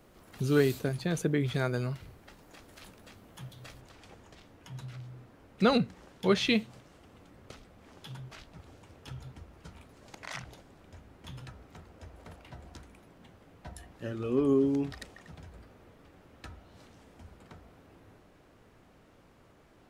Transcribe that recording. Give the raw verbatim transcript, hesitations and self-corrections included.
Zoei, tá? Não tinha sabido de nada, não. Não! Oxi! Hello!